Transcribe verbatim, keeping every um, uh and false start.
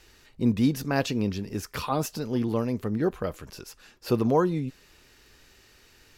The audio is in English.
Indeed's matching engine is constantly learning from your preferences, so the more you